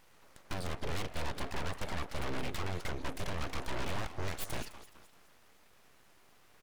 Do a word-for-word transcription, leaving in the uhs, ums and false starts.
Es el primer piloto acrobático norteamericano en competir en la categoría Mixed.